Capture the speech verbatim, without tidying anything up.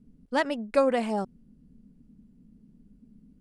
Let me go to hell.